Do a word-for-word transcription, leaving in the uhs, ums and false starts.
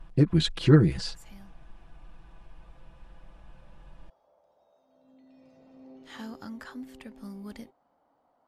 It was curious. How uncomfortable would it